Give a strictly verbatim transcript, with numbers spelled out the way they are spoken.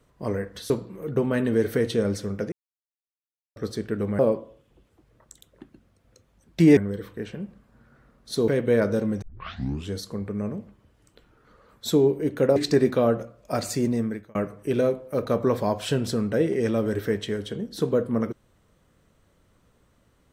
All right. So డొమైన్ని verify చేయాల్సి ఉంటుంది. Proceed to domain TN verification. So verify by other మీద use చేసుకుంటున్నాను. So ఇక్కడ text record R C name record ఇలా couple of options ఉంటాయి ఎలా వెరిఫై చేయొచ్చు అని. సో బట్ మనకు